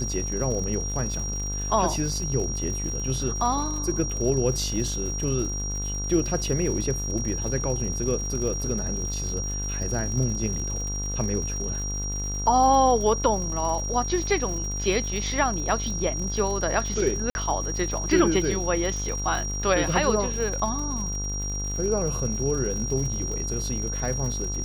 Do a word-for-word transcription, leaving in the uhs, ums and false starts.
结局让我们有幻想的，它其实是有结局的，就是这个陀螺其实就是就它前面有一些伏笔，它在告诉你这个这个这个男主其实还在梦境里头，他没有出来。哦，我懂了，哇，就是这种结局是让你要去研究的，要去思考的这种，这种结局我也喜欢。对，对对对还有就是哦，它就让很多人都以为这个是一个开放式的结局，